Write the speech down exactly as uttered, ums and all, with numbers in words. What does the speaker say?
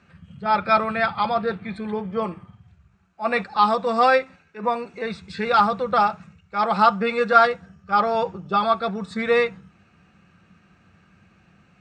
যার কারণে আমাদের কিছু লোকজন অনেক আহত হয় এবং এই সেই আহতটা কারো হাত ভেঙে যায়, কারো জামা কাপড় ছিঁড়ে